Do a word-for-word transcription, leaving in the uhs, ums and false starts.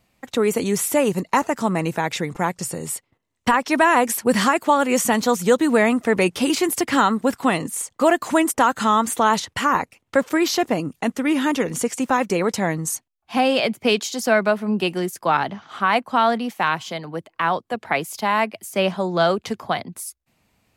Factories that use safe and ethical manufacturing practices. Pack your bags with high-quality essentials you'll be wearing for vacations to come with Quince. Go to quince.com slash pack for free shipping and three sixty-five day returns. Hey, it's Paige DeSorbo from Giggly Squad. High-quality fashion without the price tag. Say hello to Quince.